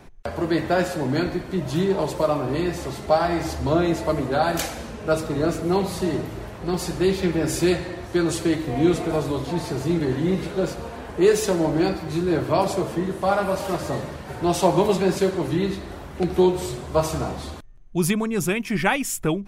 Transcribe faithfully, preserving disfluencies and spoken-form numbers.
Aproveitar esse momento e pedir aos paranaenses, aos pais, mães, familiares das crianças, não se, não se deixem vencer pelos fake news, pelas notícias inverídicas. Esse é o momento de levar o seu filho para a vacinação. Nós só vamos vencer o Covid com todos vacinados. Os imunizantes já estão